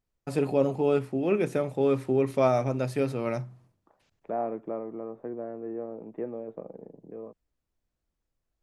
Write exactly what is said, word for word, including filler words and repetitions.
hacer jugar un juego de fútbol que sea un juego de fútbol fa- fantasioso, ¿verdad? Claro, claro, claro, exactamente, yo entiendo eso. eh, Yo